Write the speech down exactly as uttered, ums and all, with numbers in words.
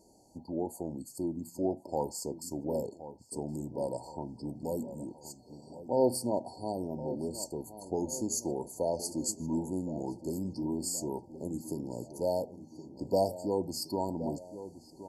The dwarf only thirty-four parsecs away. It's only about a hundred light years. While it's not high on the list of closest or fastest moving or dangerous or anything like that, the backyard astronomers